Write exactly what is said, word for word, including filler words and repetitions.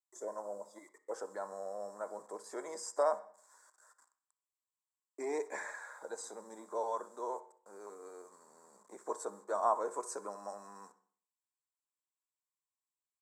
sono, sì, poi abbiamo una contorsionista e adesso non mi ricordo, ehm, e forse abbiamo, ah, poi forse abbiamo un-